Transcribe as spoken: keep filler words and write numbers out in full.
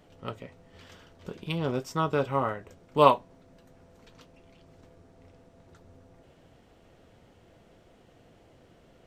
Okay. But yeah, that's not that hard. Well...